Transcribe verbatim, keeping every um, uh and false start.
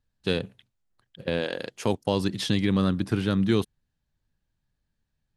İşte e, çok fazla içine girmeden bitireceğim diyorsan